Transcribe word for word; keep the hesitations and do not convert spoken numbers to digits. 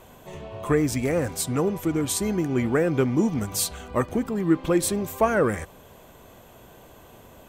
Crazy ants, known for their seemingly random movements, are quickly replacing fire ants.